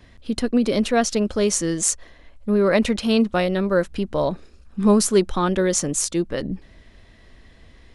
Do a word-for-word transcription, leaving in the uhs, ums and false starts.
He took me to interesting places, and we were entertained by a number of people, mostly ponderous and stupid.